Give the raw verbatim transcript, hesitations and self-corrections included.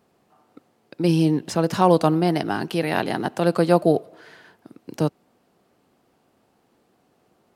mihin sä olit haluton menemään kirjailijana? Että oliko joku... To...